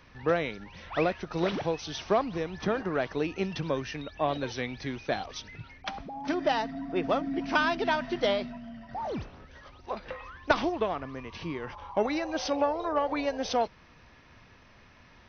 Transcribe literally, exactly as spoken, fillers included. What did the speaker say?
brain. Electrical impulses from them turn directly into motion on the Zing two thousand. Too bad. We won't be trying it out today. Now, hold on a minute here. Are we in this alone, or are we in this all...